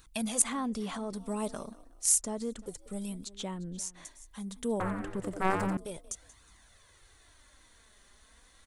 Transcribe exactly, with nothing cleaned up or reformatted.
In his hand he held a bridle, studded with brilliant gems, and adorned with a golden bit.